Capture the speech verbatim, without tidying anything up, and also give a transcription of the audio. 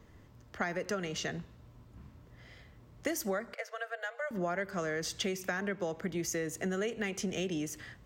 Private donation. This work is one of a number of watercolors Chase Vanderbilt produces in the late nineteen eighties